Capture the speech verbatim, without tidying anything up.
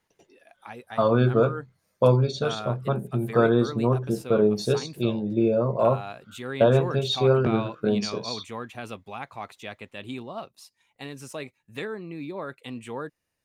I, I However, remember publishers uh, in often a very encourage early note episode of references Seinfeld, in lieu of uh, Jerry and George talk tangential about, you know, oh, references. George has a Blackhawks jacket that he loves. And it's just like they're in New York and George